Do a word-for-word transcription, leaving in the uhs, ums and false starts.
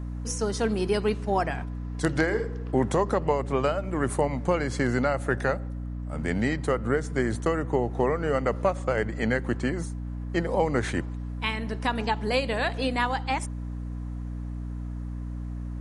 social media reporter. Today, we'll talk about land reform policies in Africa and the need to address the historical colonial and apartheid inequities in ownership. And coming up later in our